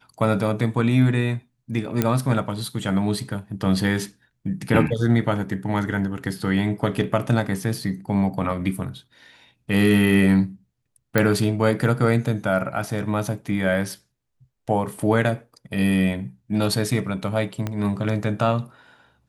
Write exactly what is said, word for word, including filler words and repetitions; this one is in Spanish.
Cuando tengo tiempo libre, diga- digamos que me la paso escuchando música, entonces creo que ese es mi pasatiempo más grande porque estoy en cualquier parte en la que esté, estoy como con audífonos. Eh, pero sí, voy, creo que voy a intentar hacer más actividades por fuera. Eh, no sé si de pronto hiking, nunca lo he intentado,